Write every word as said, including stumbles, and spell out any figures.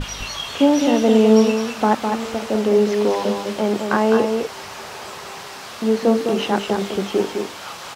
Kings Avenue, Bartlett Secondary School, and I. Yusof Ishak Institute.